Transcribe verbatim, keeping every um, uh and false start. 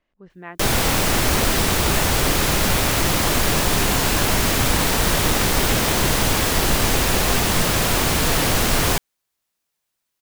with magic.